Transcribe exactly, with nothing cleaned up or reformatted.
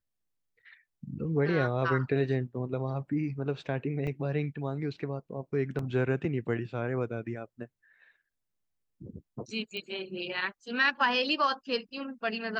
तो बढ़िया, हाँ आप हाँ। इंटेलिजेंट हो, मतलब आप भी मतलब स्टार्टिंग में एक बार हिंट मांगी, उसके बाद तो आपको एकदम जरूरत ही नहीं पड़ी, सारे बता दिए आपने। जी जी जी जी, एक्चुअली मैं पहेली बहुत खेलती हूँ, बड़ी मजा